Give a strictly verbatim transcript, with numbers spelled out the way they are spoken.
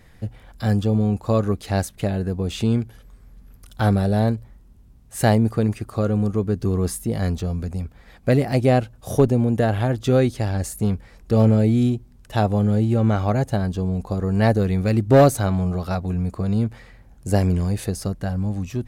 انجام اون کار رو کسب کرده باشیم، عملاً سعی میکنیم که کارمون رو به درستی انجام بدیم. ولی اگر خودمون در هر جایی که هستیم دانایی، توانایی یا مهارت انجام اون کار رو نداریم ولی باز همون رو قبول میکنیم، زمینه‌های فساد در ما وجود